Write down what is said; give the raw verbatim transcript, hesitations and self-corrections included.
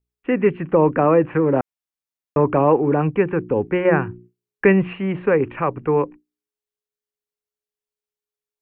这就是杜猴的厝啦。杜猴有人叫做杜伯啊，跟蟋蟀差不多。